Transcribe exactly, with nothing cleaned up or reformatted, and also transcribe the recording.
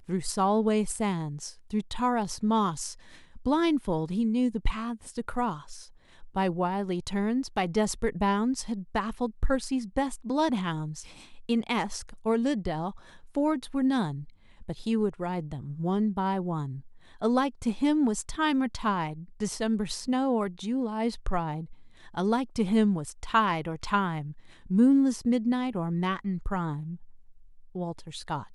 through Solway sands, through Taras moss. Blindfold he knew the paths to cross. By wily turns, by desperate bounds, had baffled Percy's best bloodhounds. In Esk or Liddell fords were none, but he would ride them one by one. Alike to him was time or tide, December snow or July's pride. Alike to him was tide or time, moonless midnight or matin prime. Walter Scott.